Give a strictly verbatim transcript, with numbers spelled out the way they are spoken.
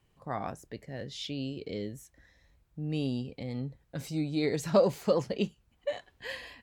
cross, because she is me in a few years, hopefully.